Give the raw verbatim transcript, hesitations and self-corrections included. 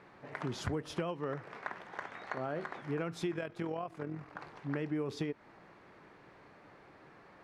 He switched over, right? You don't see that too often. Maybe we'll see it.